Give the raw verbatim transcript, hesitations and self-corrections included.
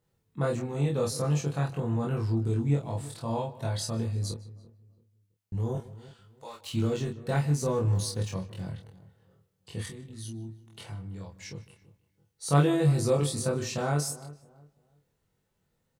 مجموعه داستانش رو تحت عنوان روبروی آفتاب در سال هزار و نه با تیراژ ده هزار نسخه چاپ کرد که خیلی زود کمیاب شد. سال هزار و سیصد و شصت